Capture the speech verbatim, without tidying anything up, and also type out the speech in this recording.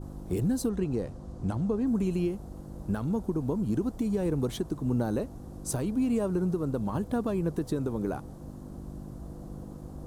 என்ன சொல்றீங்க? நம்பவே முடியலையே. நம்ம குடும்பம் இருபத்தி ஐயாயிரம் வருஷத்துக்கு முன்னால சைபீரியாவிலிருந்து வந்த மால்டா பாய் இனத்தை சேர்ந்தவங்களா?